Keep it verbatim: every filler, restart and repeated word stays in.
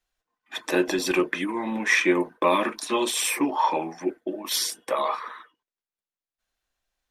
"Wtedy zrobiło mu się bardzo sucho w ustach."